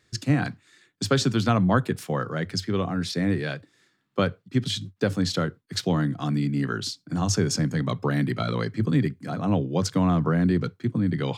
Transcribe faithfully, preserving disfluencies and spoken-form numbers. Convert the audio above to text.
can, especially if there's not a market for it, right? Because people don't understand it yet. But people should definitely start exploring on the Nevers. And I'll say the same thing about brandy, by the way. People need to, I don't know what's going on with brandy, but people need to go